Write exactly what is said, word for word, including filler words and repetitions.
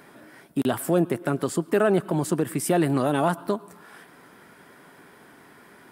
y las fuentes, tanto subterráneas como superficiales, no dan abasto,